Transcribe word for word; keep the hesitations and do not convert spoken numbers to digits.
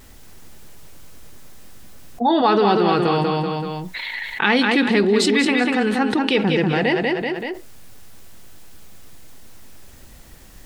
어, 맞아, 맞아, 맞아. 아이큐 백오십일 생각하는 산토끼의 반대말은?